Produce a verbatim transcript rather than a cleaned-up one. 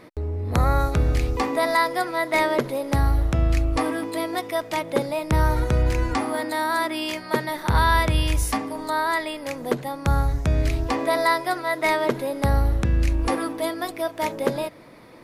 ළඟම දැවටෙනා උරු පෙමක පැටලෙනා නුවනාරි මනහාරි සුකුමාලි නුඹ තමා හිත ළඟම දැවටෙනා උරු පෙමක පැටලෙනා